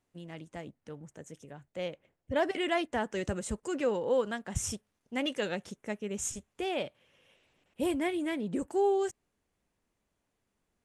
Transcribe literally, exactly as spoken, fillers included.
になりたいって思った時期があって、トラベルライターという多分職業をなんかし何かがきっかけで知って、え、何何旅行を